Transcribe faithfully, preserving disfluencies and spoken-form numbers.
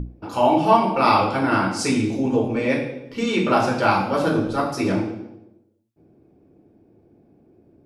ของห้องเปล่าขนาด สี่คูณหก เมตรที่ปราศจากวัสดุซับเสียง